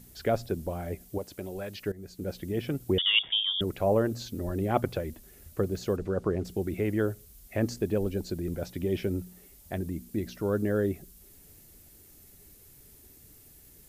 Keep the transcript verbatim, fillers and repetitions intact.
disgusted by what's been alleged during this investigation. We have no tolerance nor any appetite for this sort of reprehensible behavior, hence the diligence of the investigation and the, the extraordinary